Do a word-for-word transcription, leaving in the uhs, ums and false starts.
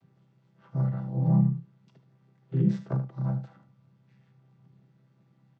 Фараон, листопад.